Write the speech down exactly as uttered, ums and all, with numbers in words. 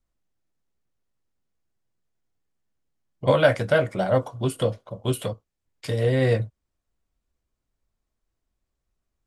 Hola, ¿qué tal? Claro, con gusto, con gusto. ¿Qué?